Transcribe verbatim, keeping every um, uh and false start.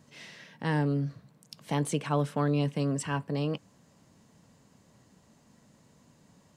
um, fancy California things happening.